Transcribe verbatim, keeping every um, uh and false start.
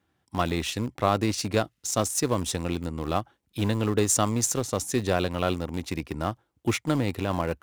Malaysian പ്രാദേശിക സസ്യവംശങ്ങളിൽ നിന്നുള്ള ഇനങ്ങളുടെ സമ്മിശ്ര സസ്യജാലങ്ങളാൽ നിർമ്മിച്ചിരിക്കുന്ന ഉഷ്ണമേഖലാ മഴക്കാല